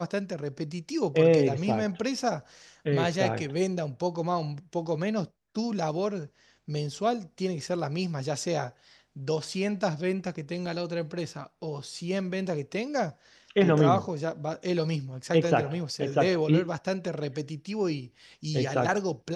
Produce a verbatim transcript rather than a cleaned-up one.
bastante repetitivo porque la misma Exacto, empresa, más allá de que exacto. venda un poco más, un poco menos, tu labor mensual tiene que ser la misma, ya sea doscientas ventas que tenga la otra empresa o cien ventas que tenga, Es tu lo mismo. trabajo ya va- es lo mismo, exactamente lo Exacto, mismo. Se debe exacto. volver Y bastante repetitivo y, y a exacto. largo plazo.